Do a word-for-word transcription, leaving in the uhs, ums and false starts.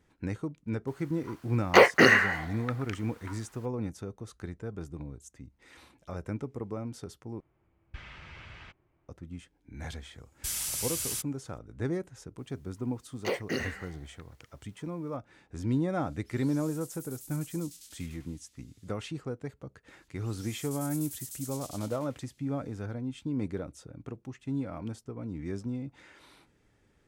Nechop, nepochybně i u nás za minulého režimu existovalo něco jako skryté bezdomovectví, ale tento problém se spolu a tudíž neřešil. A po roce osmdesát devět se počet bezdomovců začal rychle zvyšovat. A příčinou byla zmíněná dekriminalizace trestného činu příživnictví. V dalších letech pak k jeho zvyšování přispívala a nadále přispívá i zahraniční migrace, propuštění a amnestovaní vězni,